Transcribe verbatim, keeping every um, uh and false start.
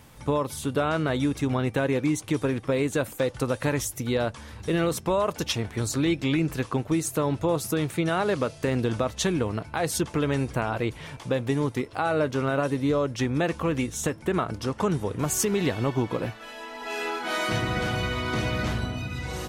Port Sudan, aiuti umanitari a rischio per il paese affetto da carestia. E nello sport, Champions League, l'Inter conquista un posto in finale battendo il Barcellona ai supplementari. Benvenuti alla Giornata Radio di oggi, mercoledì sette maggio, con voi Massimiliano Gugole.